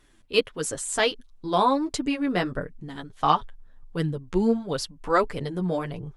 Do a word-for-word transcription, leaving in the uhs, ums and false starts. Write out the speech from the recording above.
It was a sight long to be remembered, Nan thought, when the boom was broken in the morning.